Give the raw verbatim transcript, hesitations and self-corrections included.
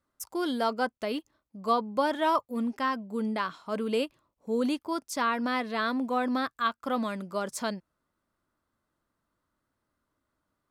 यसको लगत्तै, गब्बर र उनका गुन्डाहरूले होलीको चाडमा रामगढमा आक्रमण गर्छन्।